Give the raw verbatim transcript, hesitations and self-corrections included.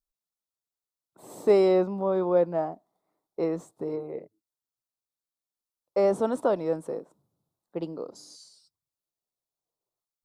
Sí, es muy buena. Este, eh, son estadounidenses, gringos.